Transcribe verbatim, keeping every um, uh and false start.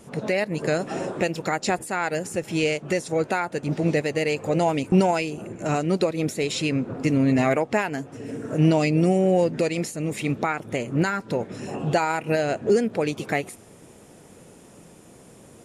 puternică pentru ca acea țară să fie dezvoltată din punct de vedere economic. Noi uh, nu dorim să ieșim din Uniunea Europeană, noi nu dorim să nu fim parte NATO, dar uh, în politica externă